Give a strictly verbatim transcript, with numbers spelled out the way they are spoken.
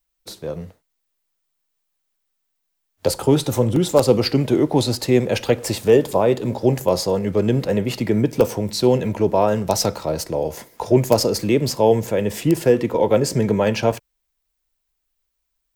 werden. Das größte von Süßwasser bestimmte Ökosystem erstreckt sich weltweit im Grundwasser und übernimmt eine wichtige Mittlerfunktion im globalen Wasserkreislauf. Grundwasser ist Lebensraum für eine vielfältige Organismengemeinschaft,